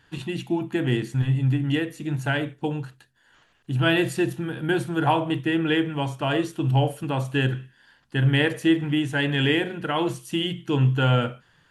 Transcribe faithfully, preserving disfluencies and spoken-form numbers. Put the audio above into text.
nicht gut gewesen in dem jetzigen Zeitpunkt. Ich meine, jetzt, jetzt müssen wir halt mit dem leben, was da ist und hoffen, dass der, der März irgendwie seine Lehren draus zieht und äh,